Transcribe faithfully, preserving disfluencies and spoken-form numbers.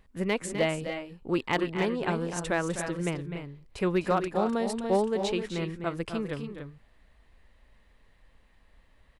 The next day, we added many others to our list of men, till we got almost all the chief men of the kingdom.